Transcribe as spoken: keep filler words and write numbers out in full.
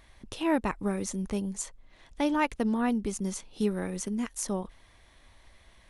care about Rose and things. They like the mind business heroes and that sort.